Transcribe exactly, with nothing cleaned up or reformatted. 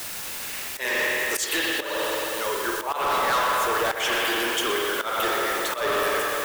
And the skid plate, you know, you're bottoming out before you actually get into it. You're not getting in tight.